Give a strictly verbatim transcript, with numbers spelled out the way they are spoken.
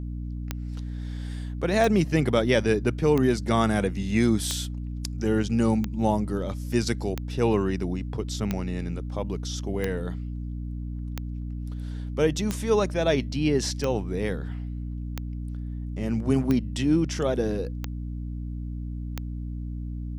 But it had me think about, yeah, the, the pillory has gone out of use. There is no longer a physical pillory that we put someone in in the public square. But I do feel like that idea is still there. And when we do try to